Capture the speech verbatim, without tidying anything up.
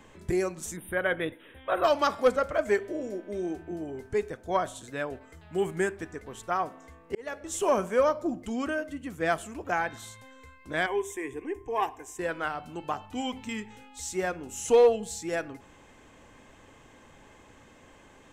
entendo, sinceramente. Mas ó, uma coisa dá pra ver, o, o, o Pentecostes, né, o movimento pentecostal, ele absorveu a cultura de diversos lugares, né? Ou seja, não importa se é na, no batuque, se é no soul, se é no